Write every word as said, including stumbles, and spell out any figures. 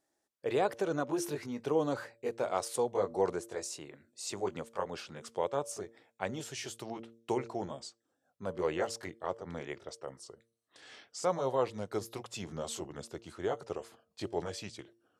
Реакторы на быстрых нейтронах – это особая гордость России. Сегодня в промышленной эксплуатации они существуют только у нас, на Белоярской атомной электростанции. Самая важная конструктивная особенность таких реакторов – теплоноситель,